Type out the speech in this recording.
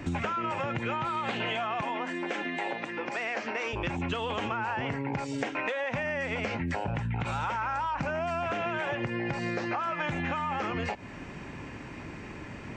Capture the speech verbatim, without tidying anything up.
son of a gun, y'all. The man's name is Dolomite. Hey, hey, I heard of his coming.